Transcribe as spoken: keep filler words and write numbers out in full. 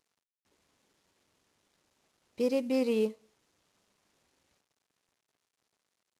перебери